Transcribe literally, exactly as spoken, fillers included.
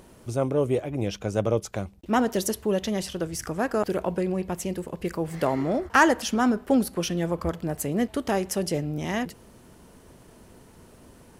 W Zambrowie Agnieszka Zabrocka. Mamy też zespół leczenia środowiskowego, który obejmuje pacjentów opieką w domu, ale też mamy punkt zgłoszeniowo-koordynacyjny tutaj codziennie.